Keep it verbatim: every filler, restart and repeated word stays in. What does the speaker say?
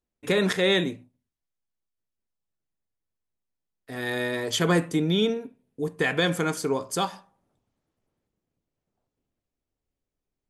كائن خيالي. آه شبه التنين والتعبان في نفس الوقت، صح؟